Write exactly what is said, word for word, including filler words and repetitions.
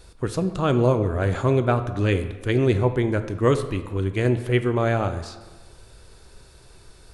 For some time longer I hung about the glade, vainly hoping that the grosbeak would again favor my eyes.